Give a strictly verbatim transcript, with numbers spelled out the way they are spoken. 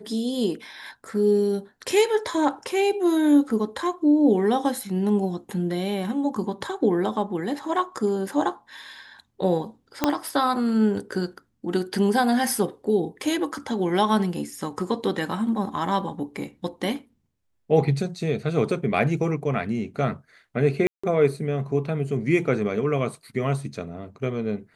여기 그 케이블 타, 케이블 그거 타고 올라갈 수 있는 것 같은데 한번 그거 타고 올라가 볼래? 설악 그 설악 어 설악산 그 우리 등산을 할 수 없고 케이블카 타고 올라가는 게 있어. 그것도 내가 한번 알아봐 볼게. 어때? 어, 괜찮지. 사실 어차피 많이 걸을 건 아니니까, 만약에 케이블카가 있으면 그거 타면 좀 위에까지 많이 올라가서 구경할 수 있잖아. 그러면은